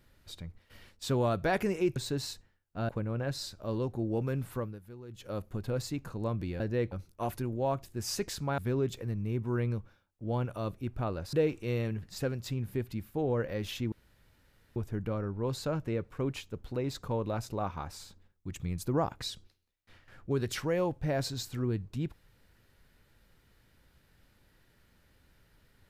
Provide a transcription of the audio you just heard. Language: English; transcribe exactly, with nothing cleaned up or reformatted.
So uh, back in the eighties, uh, Quinones, a local woman from the village of Potosi, Colombia, they often walked the six-mile village and the neighboring one of Ipiales. Today in seventeen fifty-four, as she with her daughter Rosa, they approached the place called Las Lajas, which means the rocks, where the trail passes through a deep